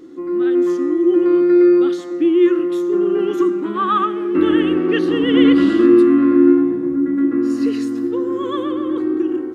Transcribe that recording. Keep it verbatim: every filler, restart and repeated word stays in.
Mein Sohn, was birgst du so bang dein Gesicht? Siehst